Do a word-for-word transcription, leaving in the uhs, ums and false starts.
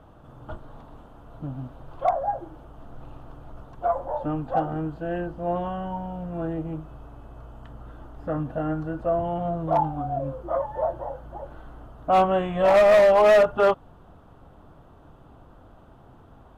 Sometimes it's lonely, sometimes it's only. I mean, yo, what the